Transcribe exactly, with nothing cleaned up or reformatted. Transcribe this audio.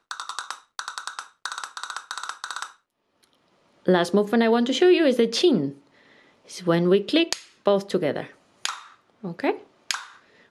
Last movement I want to show you is the chin. It's when we click both together. Okay?